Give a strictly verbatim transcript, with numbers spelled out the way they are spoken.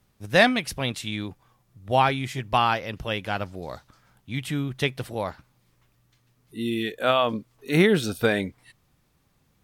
them explain to you why you should buy and play God of War. You two take the floor. Yeah. Um. Here's the thing.